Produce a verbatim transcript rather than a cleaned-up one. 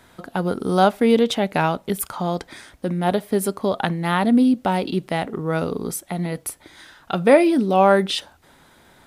I would love for you to check out. It's called The Metaphysical Anatomy by Yvette Rose, and it's a very large